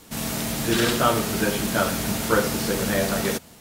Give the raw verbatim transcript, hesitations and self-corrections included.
Did this time of possession kind of compress the second half, I guess?